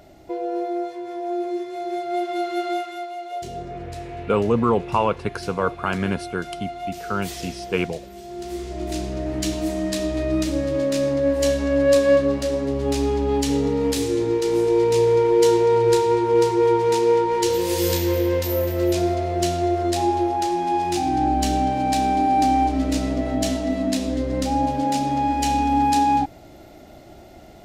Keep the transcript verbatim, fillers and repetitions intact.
The liberal politics of our Prime Minister keep the currency stable.